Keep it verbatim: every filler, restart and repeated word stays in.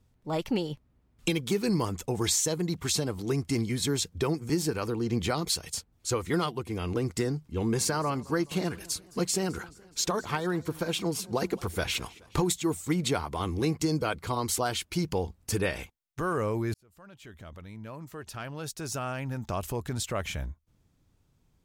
Like me. In a given month, over seventy percent of LinkedIn users don't visit other leading job sites. So if you're not looking on LinkedIn, you'll miss out on great candidates like Sandra. Start hiring professionals like a professional. Post your free job on linkedin dot com slash people today. Burrow is a furniture company known for timeless design and thoughtful construction.